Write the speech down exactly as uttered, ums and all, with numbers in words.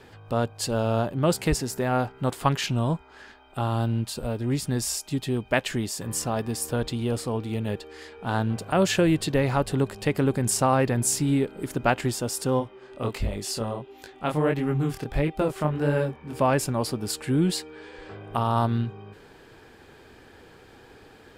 but uh, in most cases they are not functional, and uh, the reason is due to batteries inside this thirty years old unit. And I will show you today how to look, take a look inside and see if the batteries are still okay. So I've already removed the paper from the device and also the screws. Um,